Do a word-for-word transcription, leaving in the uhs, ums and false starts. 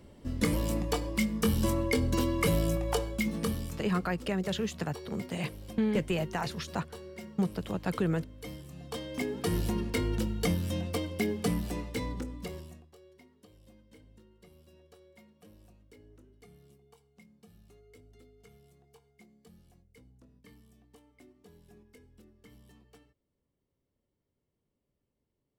Ihan kaikkea, mitä sun ystävät tuntee mm. ja tietää susta. Mutta tuota, kyllä mä...